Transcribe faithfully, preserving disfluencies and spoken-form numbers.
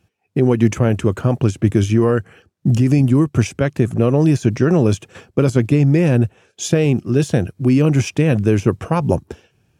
in what you're trying to accomplish, because you are giving your perspective, not only as a journalist, but as a gay man, saying, listen, we understand there's a problem.